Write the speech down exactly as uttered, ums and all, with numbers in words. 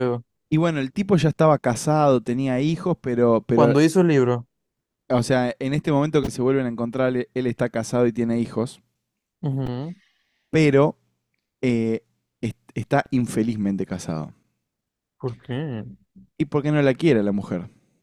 Y bueno, el tipo ya estaba casado, tenía hijos, pero, pero, Cuando hizo el libro. o sea, en este momento que se vuelven a encontrar, él, él está casado y tiene hijos, Ujú. pero eh, est- está infelizmente casado. ¿Por qué? ¿Y por qué no la quiere la mujer?